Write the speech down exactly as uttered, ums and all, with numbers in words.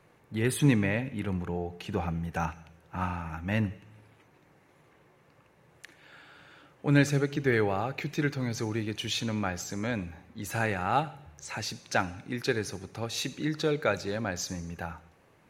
예수님의 이름으로 기도합니다. 아멘. 오늘 새벽기도회와 큐티를 통해서 우리에게 주시는 말씀은 이사야 사십 장 일 절에서부터 십일 절까지의 말씀입니다.